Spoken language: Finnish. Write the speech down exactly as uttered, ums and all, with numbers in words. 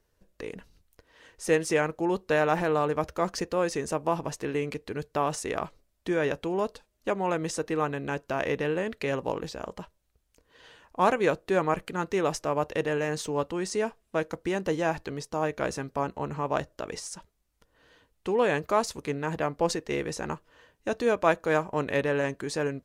Sen sijaan kuluttaja lähellä olivat kaksi toisiinsa vahvasti linkittynyttä asiaa, työ ja tulot, ja molemmissa tilanne näyttää edelleen kelvolliselta. Arviot työmarkkinan tilasta ovat edelleen suotuisia, vaikka pientä jäähtymistä aikaisempaan on havaittavissa. Tulojen kasvukin nähdään positiivisena, ja työpaikkoja on edelleen kyselyn